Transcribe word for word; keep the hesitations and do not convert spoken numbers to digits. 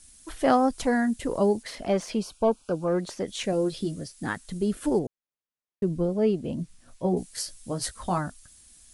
Phil turned to Oakes as he spoke the words that showed he was not to be fooled to believing Oakes was Clark.